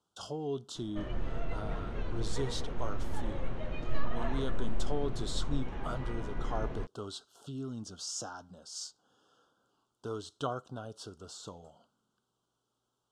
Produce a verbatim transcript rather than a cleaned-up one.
told to uh, resist our fear, when we have been told to sweep under the carpet those feelings of sadness, those dark nights of the soul.